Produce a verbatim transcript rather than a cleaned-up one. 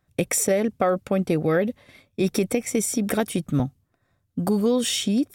Excel, PowerPoint et Word et qui est accessible gratuitement. Google Sheets